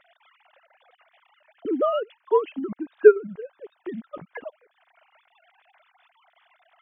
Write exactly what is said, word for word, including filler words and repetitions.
A large portion of the cylinder has been uncovered.